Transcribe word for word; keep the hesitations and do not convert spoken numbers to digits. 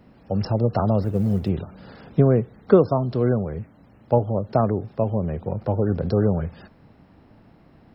我们差不多达到这个目的了。因为各方都认为，包括大陆、包括美国、包括日本都认为